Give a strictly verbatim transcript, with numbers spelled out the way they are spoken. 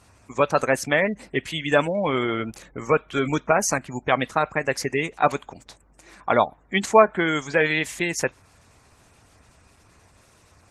votre adresse mail et puis évidemment euh, votre mot de passe hein, qui vous permettra après d'accéder à votre compte. Alors, une fois que vous avez fait cette